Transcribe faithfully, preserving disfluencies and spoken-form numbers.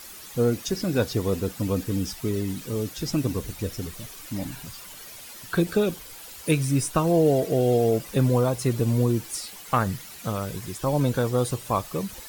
Ce senzație vă dă când vă întâlniți cu ei? Ce se întâmplă pe piață de fapt în momentul ăsta? Cred că exista o, o emulație de mulți ani. Exista oameni care vreau să facă,